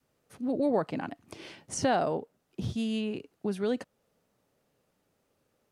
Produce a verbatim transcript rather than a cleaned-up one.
we're working on it. So he was really